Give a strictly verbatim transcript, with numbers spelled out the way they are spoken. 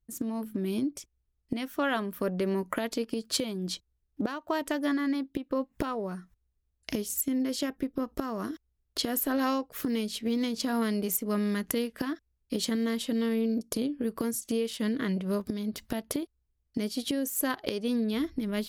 Movement ne Forum for Democratic Change bakwatagana ne People Power. Ekisinde kya People Power kyasalawo okufuna ekibiina ekyawandiisibwa mu mateeka ekya National Unity, Reconciliation and Development Party ne kikyusa erinnya ne